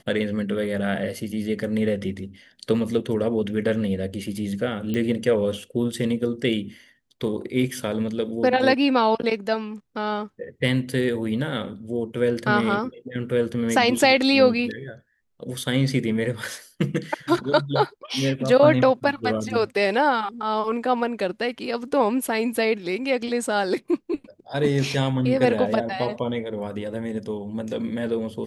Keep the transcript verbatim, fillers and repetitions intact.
Arrangement वगैरह ऐसी चीज़ें करनी रहती थी। तो मतलब थोड़ा बहुत भी डर नहीं था किसी चीज़ का। लेकिन क्या हुआ, स्कूल से निकलते ही तो एक साल मतलब वो फिर जो अलग ही माहौल एकदम। हाँ। टेंथ हुई ना, वो ट्वेल्थ हाँ में, हाँ। ट्वेल्थ में मैं एक साइंस दूसरी साइड ली स्कूल में होगी। चला गया। वो साइंस ही थी मेरे पास। वो मतलब मेरे पापा जो ने टॉपर करवा बच्चे दी। होते हैं ना, हाँ, उनका मन करता है कि अब तो हम साइंस साइड लेंगे अगले साल। अरे ये क्या मन ये कर मेरे रहा को है यार, पता है। पापा ने करवा दिया था मेरे तो। मतलब मैं तो